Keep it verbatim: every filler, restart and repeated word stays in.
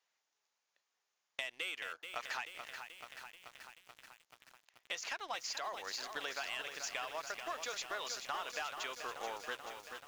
and Nader of Kyber. It's kind of like Star Wars is really about Anakin Skywalker. The Joke's Riddles is not about Joker or Riddle.